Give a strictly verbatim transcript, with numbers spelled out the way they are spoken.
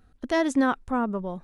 But that is not probable.